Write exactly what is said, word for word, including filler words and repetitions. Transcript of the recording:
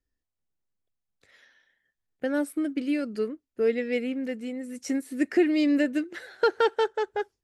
Ben aslında biliyordum. Böyle vereyim dediğiniz için sizi kırmayayım dedim.